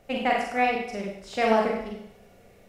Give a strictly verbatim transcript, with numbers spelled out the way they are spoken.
I think that's great to show other people